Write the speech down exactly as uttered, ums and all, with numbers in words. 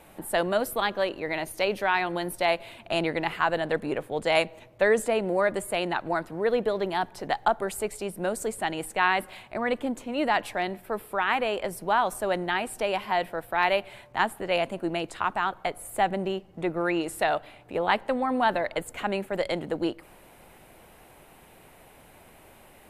So most likely you're going to stay dry on Wednesday and you're going to have another beautiful day. Thursday, more of the same, that warmth really building up to the upper sixties, mostly sunny skies. And we're going to continue that trend for Friday as well. So a nice day ahead for Friday. That's the day I think we may top out at seventy degrees. So if you like the warm weather, it's coming for the end of the week.